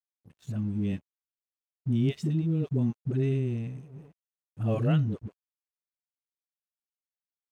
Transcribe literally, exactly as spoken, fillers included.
Está muy bien. Y este libro lo compré ahorrando.